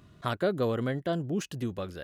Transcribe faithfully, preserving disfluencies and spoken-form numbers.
हाका गव्हर्मेंटान बूस्ट दिवपाक जाय.